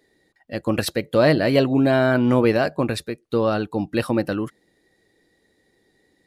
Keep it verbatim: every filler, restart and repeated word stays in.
eh, con respecto a él. ¿Hay alguna novedad con respecto al complejo metalúrgico?